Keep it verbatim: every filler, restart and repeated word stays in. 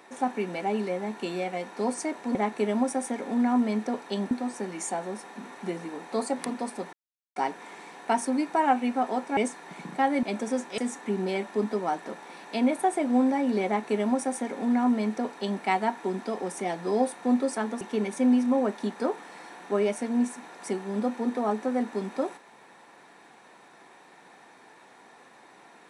Es la primera hilera que lleva doce puntos. Queremos hacer un aumento en puntos deslizados, les digo, doce puntos total. Para subir para arriba otra vez, cada, entonces este es el primer punto alto. En esta segunda hilera queremos hacer un aumento en cada punto, o sea, dos puntos altos. Que en ese mismo huequito voy a hacer mi segundo punto alto del punto.